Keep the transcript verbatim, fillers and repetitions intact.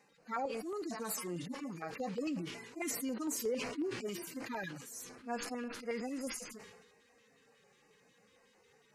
Algumas das ações divulgadas precisam ser intensificadas. Nós temos trezentos e sessenta